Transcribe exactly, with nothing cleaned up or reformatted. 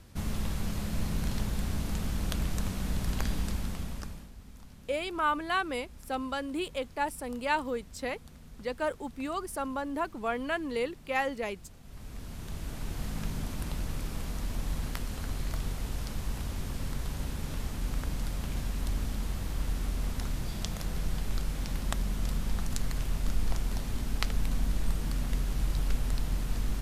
एहि मामलामे सम्बन्धी एकटा संज्ञा होइत छै जकर उपयोग सम्बन्धक वर्णन लेल कयल जाइत छै।